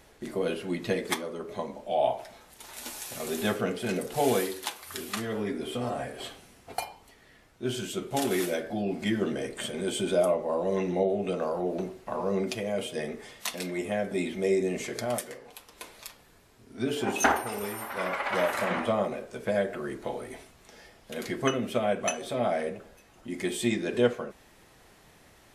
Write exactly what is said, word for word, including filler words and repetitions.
because we take the other pump off. Now the difference in the pulley is merely the size. This is the pulley that Gould Gear makes, and this is out of our own mold and our own, our own casting, and we have these made in Chicago. This is the pulley that, that comes on it, the factory pulley. And if you put them side by side, you can see the difference.